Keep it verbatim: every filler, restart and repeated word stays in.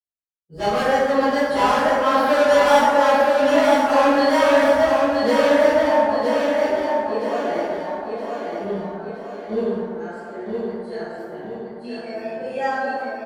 जबरदस्त मतलब चार से पाँच सौ रुपए का आपको आपको ये अकाउंट मिल जाएगा।